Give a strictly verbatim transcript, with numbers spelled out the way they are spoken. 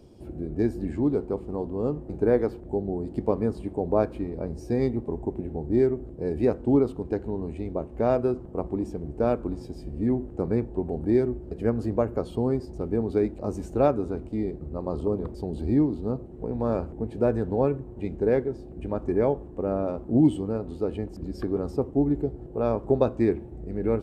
desde julho até o final do ano, entregas como equipamentos de combate a incêndio para o Corpo de Bombeiro, é, viaturas com tecnologia embarcada para a Polícia Militar, Polícia Civil, também para o Bombeiro. É, tivemos embarcações, sabemos aí que as estradas aqui na Amazônia são os rios, né? Foi uma quantidade enorme de entregas de material para uso, né, dos agentes de segurança pública para combater em melhor